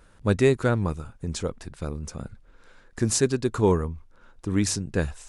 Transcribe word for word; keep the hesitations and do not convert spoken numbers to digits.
My dear grandmother, interrupted Valentine, consider decorum, the recent death,